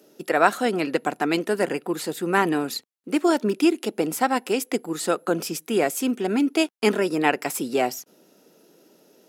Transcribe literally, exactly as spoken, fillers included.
y trabajo en el Departamento de Recursos Humanos. Debo admitir que pensaba que este curso consistía simplemente en rellenar casillas.